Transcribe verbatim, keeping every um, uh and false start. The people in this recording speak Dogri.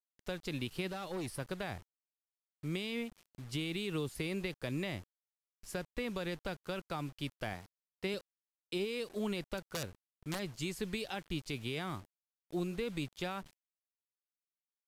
पत्र च लिखे दा होई सकदा ऐ। में जेरी रोसेन दे कन्नै सत्तें ब'रें तक्कर कम्म कीता ऐ ते एह् हुनै तक्कर में जिस बी हट्टी च गेआ आं उं'दे बिच्चा